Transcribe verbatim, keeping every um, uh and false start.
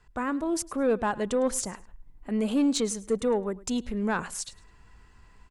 Brambles grew about the doorstep, and the hinges of the door were deep in rust.